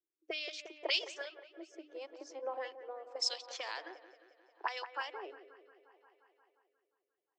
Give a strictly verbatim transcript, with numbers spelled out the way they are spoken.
Tem acho que três anos seguidos e não, não foi sorteada. Aí eu parei.